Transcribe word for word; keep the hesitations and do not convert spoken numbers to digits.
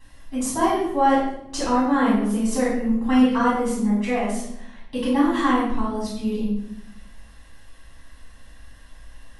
In spite of what, to our mind, was a certain quaint oddness in her dress, it could not hide Paula's beauty.